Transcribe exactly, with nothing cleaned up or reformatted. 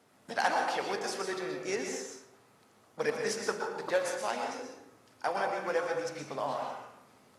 that I don't care what this religion is, but if this is the book that justifies it, I want to be whatever these people are.